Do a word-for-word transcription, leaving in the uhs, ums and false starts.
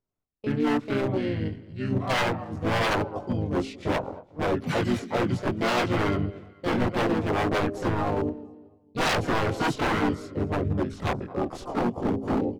In your family, you have the coolest job. Like, I just, I just imagine that your brothers are like, so, yeah, so our sisters is one who makes comic books. Cool, cool, cool.